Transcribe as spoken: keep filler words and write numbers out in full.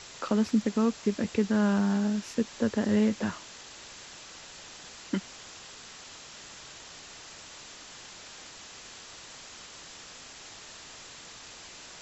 خلاص انت جاوبت، يبقى كده ستة تلاتة.